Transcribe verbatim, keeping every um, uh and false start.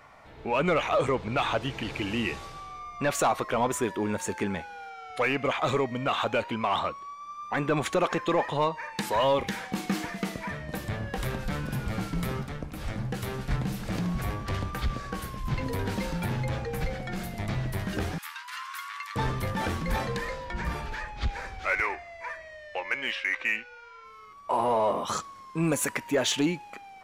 وانا رح اهرب من هديك الكليه. نفسها على فكره ما بصير تقول نفس الكلمه. طيب رح اهرب من هداك المعهد. عند مفترق طرقها صار. الو طمني شريكي. اخ انمسكت يا شريك.